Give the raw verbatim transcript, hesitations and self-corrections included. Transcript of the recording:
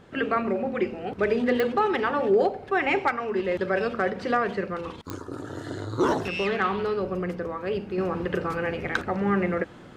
Lip balm ரொம்ப பிடிக்கும். But இந்த லிப் பாம் என்னால ஓப்பனே பண்ண முடியல. இது பாருங்க கடிச்சுலாம் வச்சிருப்பேன். எப்பவுமே ராம் தான் வந்து ஓப்பன் பண்ணி தருவாங்க. இப்பயும் வந்துட்டு இருக்காங்கன்னு நினைக்கிறேன். கமான் என்னோட